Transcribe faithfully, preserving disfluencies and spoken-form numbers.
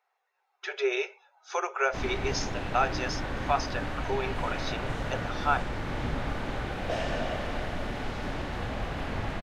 Today, photography is the largest, fastest growing collection in the Hive.